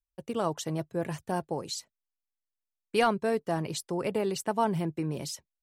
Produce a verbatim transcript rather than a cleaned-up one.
tilauksen ja pyörähtää pois. Pian pöytään istuu edellistä vanhempi mies,